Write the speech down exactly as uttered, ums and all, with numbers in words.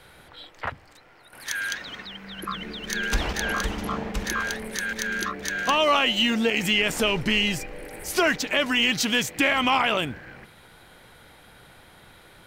All right, you lazy S O Bs! Search every inch of this damn island!